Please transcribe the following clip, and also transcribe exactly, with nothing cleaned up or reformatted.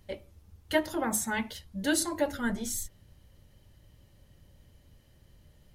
quatre-vingt-cinq deux cent quatre-vingt-dix